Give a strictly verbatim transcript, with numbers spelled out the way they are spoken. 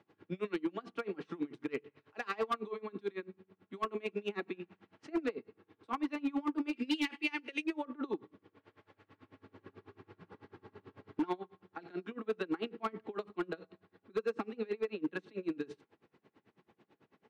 No, no, you must try mushroom, it's great. I want Gobi Manchurian. You want to make me happy? Same way. Swami is saying, you want to make me happy, I am telling you what to do. Now, I'll conclude with the nine-point code of conduct because there's something very, very interesting in this.